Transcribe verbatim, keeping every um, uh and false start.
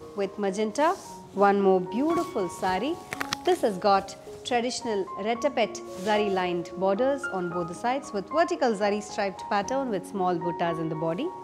with magenta. One more beautiful sari. This has got traditional retapet zari lined borders on both the sides with vertical zari striped pattern with small buttas in the body.